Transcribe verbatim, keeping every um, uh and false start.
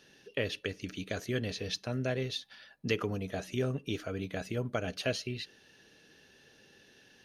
Especificaciones estándares de comunicación y fabricación para chasis.